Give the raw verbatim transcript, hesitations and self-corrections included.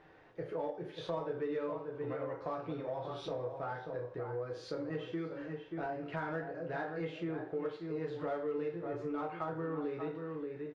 If you, all, if you saw the video, the video overclocking, you also saw the fact that there was some issue uh, encountered. That issue, of course, is driver related. It's not hardware related.